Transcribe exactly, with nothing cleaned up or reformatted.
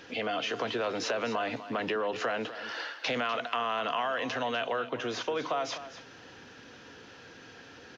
came out, SharePoint two thousand seven, my, my dear old friend, came out on our internal network, which was fully classified.